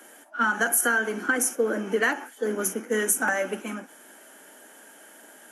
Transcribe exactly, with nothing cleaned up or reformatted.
Uh, that started in high school, and it actually was because I became a